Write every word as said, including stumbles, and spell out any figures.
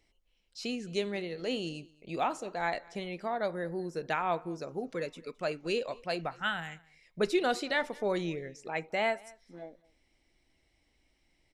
she's getting ready to leave. You also got Kennedy Carter over here, who's a dog, who's a hooper that you could play with or play behind. But, you know, she there for four years. Like, that's... Right.